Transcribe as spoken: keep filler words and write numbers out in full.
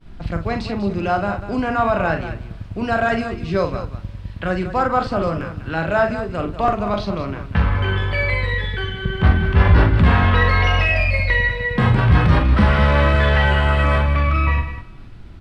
A freqüència modulada, una nova ràdio, una ràdio jove. Ràdio Port Barcelona, la ràdio del Port de Barcelona.